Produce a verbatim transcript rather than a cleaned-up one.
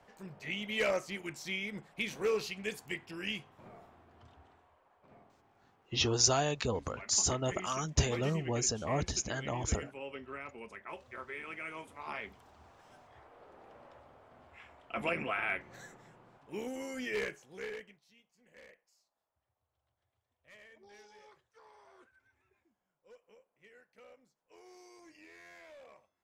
From DiBiase, it would seem. He's relishing this victory. Josiah Gilbert, son of Ann Taylor, was an artist and author. Involving grapple. It's like, oh, you're really gonna go flying. I blame lag. Ooh, yeah, it's leg and cheats and hex. And there they are. Oh, oh, here it comes. Ooh, yeah!